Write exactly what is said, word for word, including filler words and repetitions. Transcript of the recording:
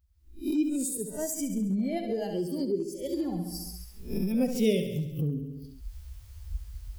Il veut se passer des lumières de la raison et de l'expérience. La matière, dit-on.